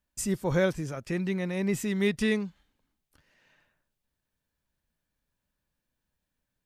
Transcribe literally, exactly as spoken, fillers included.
C four Health is attending an N E C meeting.